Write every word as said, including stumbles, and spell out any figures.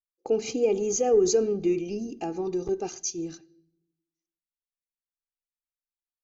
confie à Lisa aux hommes de Lee avant de repartir.